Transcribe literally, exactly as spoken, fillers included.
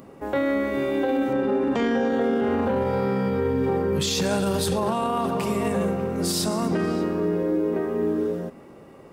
Shadows walk in the sun.